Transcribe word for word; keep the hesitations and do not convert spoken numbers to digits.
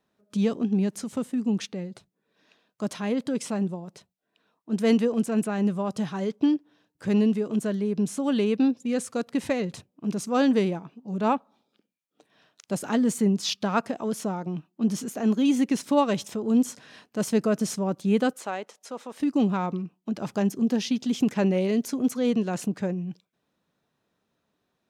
dir und mir zur Verfügung stellt. Gott heilt durch sein Wort. Und wenn wir uns an seine Worte halten, können wir unser Leben so leben, wie es Gott gefällt. Und das wollen wir ja, oder? Das alles sind starke Aussagen. Und es ist ein riesiges Vorrecht für uns, dass wir Gottes Wort jederzeit zur Verfügung haben und auf ganz unterschiedlichen Kanälen zu uns reden lassen können.